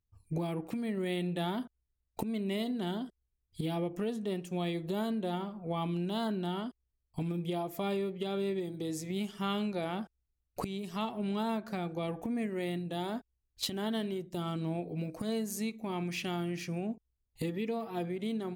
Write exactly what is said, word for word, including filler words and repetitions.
gwa rukumi rwenda kumi n'ena yaba president wa Uganda wa munana omu byafaayo by'abebembezi b'ihanga kwiha omwaka gwa rukumi rwenda kinana n'itaano omu kwezi kwa mushanju ebiro abiri na